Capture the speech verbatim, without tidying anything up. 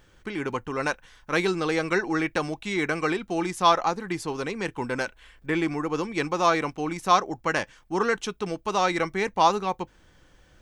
ஈடுபட்டுள்ளனர். ரயில் நிலையங்கள் உள்ளிட்ட முக்கிய இடங்களில் போலீசார் அதிரடி சோதனை மேற்கொண்டனர். டெல்லி முழுவதும் எண்பதாயிரம் போலீசார் உட்பட ஒரு லட்சத்து முப்பதாயிரம் பேர் பாதுகாப்பு